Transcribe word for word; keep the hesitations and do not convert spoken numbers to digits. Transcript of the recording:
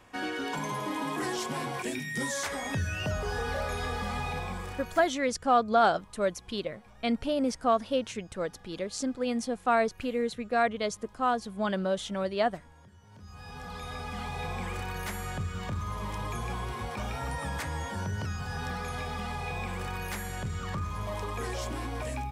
Her pleasure is called love towards Peter, and pain is called hatred towards Peter, simply insofar as Peter is regarded as the cause of one emotion or the other.